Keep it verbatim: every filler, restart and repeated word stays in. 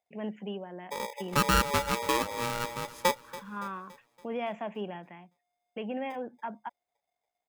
Even free वाला feel. हाँ, मुझे ऐसा फ़ील आता है। लेकिन मैं अब अब